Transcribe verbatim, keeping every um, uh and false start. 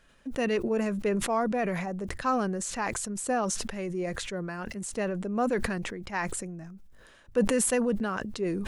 that it would have been far better had the colonists taxed themselves to pay the extra amount instead of the mother country taxing them. But this they would not do.